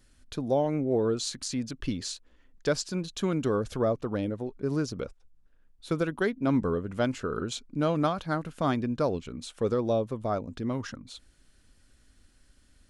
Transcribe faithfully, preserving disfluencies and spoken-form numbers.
To long wars succeeds a peace, destined to endure throughout the reign of Elizabeth, so that a great number of adventurers know not how to find indulgence for their love of violent emotions.